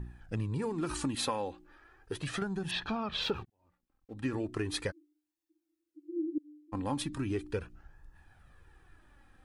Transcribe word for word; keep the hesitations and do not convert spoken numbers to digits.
In die neonlig van die saal is die vlinder skaars sigbaar op die rolprentskerm. Van langs die projektor